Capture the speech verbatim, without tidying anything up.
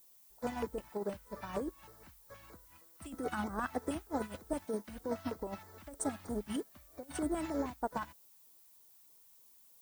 ခွင့်လိုက်တဲ့ကိုပဲဖြစ်ပါတယ်။စီတူအောင်ဟာအသိပေါ်ရဲ့တက်တဲ့ပေးပို့မှုကိုတက်ချက်ထည့်ပြီးဒုံချွေနဲ့လှလှပပ